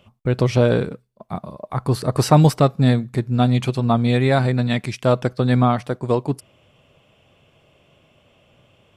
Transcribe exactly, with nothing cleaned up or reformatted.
Pretože ako, ako samostatne, keď na niečo to namieria, hej, na nejaký štát, tak to nemá až takú veľkú